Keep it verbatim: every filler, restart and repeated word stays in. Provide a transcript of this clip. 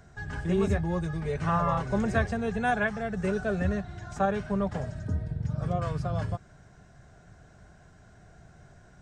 ठीक है बहुत है तू देख हां कमेंट सेक्शन ਦੇ ਵਿੱਚ ਨਾ ਰੈੱਡ ਰੈੱਡ ਦਿਲ ਘੱਲਨੇ ਨੇ ਸਾਰੇ ਕੋਨੋਂ ਕੋ ਅੱਲਾ ਰੋਸਾ ਬਾਪਾ